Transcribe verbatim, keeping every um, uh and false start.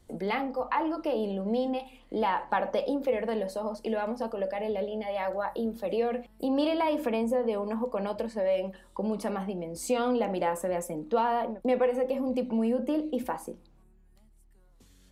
blanco, algo que ilumine la parte inferior de los ojos, y lo vamos a colocar en la línea de agua inferior. Y mire la diferencia de un ojo con otro, se ven con mucha más dimensión, la mirada se ve acentuada. Me parece que es un tip muy útil y fácil.